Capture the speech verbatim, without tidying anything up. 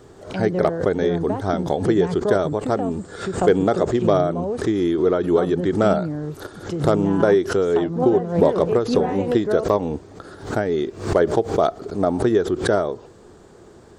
ให้กลับไปในหนทางของพระเยซูเจ้าเพราะท่านเป็นนักอภิบาลที่เวลาอยู่อาร์เจนตินาท่านได้เคยพูดบอกกับพระสงฆ์ที่จะต้องให้ไปพบปะนำพระเยซูเจ้า